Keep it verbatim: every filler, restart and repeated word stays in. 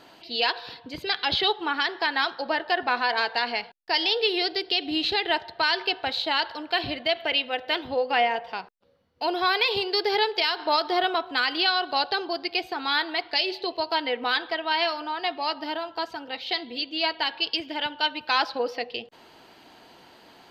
किया, जिसमें अशोक महान का नाम उभर कर बाहर आता है। कलिंग युद्ध के भीषण रक्तपात के पश्चात उनका हृदय परिवर्तन हो गया था। उन्होंने हिंदू धर्म त्याग बौद्ध धर्म अपना लिया और गौतम बुद्ध के समान में कई स्तूपों का निर्माण करवाया। उन्होंने बौद्ध धर्म का संरक्षण भी दिया ताकि इस धर्म का विकास हो सके।